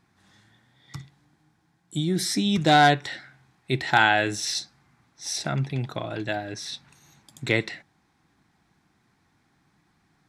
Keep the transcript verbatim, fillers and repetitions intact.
you see that it has something called as get